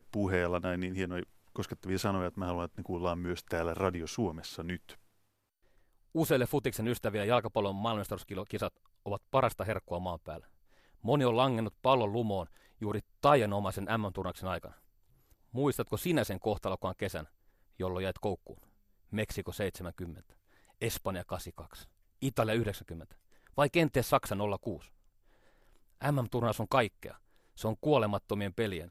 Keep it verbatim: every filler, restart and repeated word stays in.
puheella näin niin hienoja koskettavia sanoja, että mä haluan, että ne kuullaan myös täällä Radio Suomessa nyt. Useille futiksen ystäville jalkapallon maailmanmestaruuskisat ovat parasta herkkua maan päällä. Moni on langennut pallon lumoon juuri taianomaisen äm äm-turnauksen aikana. Muistatko sinä sen kohtalokkaan kesän, jolloin jäit koukkuun? Meksiko seitsemänkymmentä, Espanja kahdeksankymmentäkaksi, Italia yhdeksänkymmentä vai kenties Saksa nolla kuusi? äm äm-turnaus on kaikkea. Se on kuolemattomien pelien,